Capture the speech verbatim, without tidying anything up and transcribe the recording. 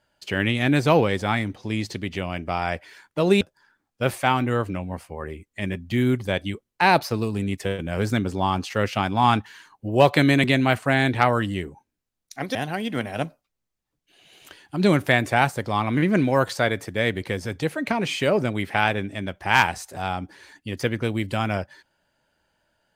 journey. And as always, I am pleased to be joined by the lead, the founder of No More forty, and a dude that you absolutely need to know. His name is Lon Stroschein. Lon, welcome in again, my friend. How are you? I'm Dan. How are you doing, Adam? I'm doing fantastic, Lon. I'm even more excited today because a different kind of show than we've had in, in the past. Um, you know, typically we've done a